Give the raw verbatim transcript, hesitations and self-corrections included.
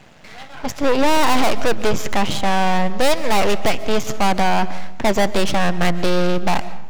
Yesterday, yeah, I had group discussion. Then like we practice for the presentation on Monday, but